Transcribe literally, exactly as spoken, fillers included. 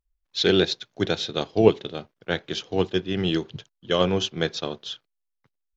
Sellest, kuidas seda hooldada, rääkis hooldetiimi juht Jaanus Metsaots.